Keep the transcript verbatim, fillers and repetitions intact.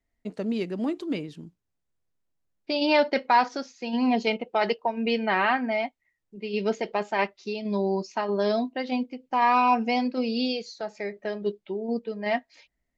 Muito, amiga, muito mesmo. Sim, eu te passo sim. A gente pode combinar, né? De você passar aqui no salão para a gente estar vendo isso, acertando tudo, né?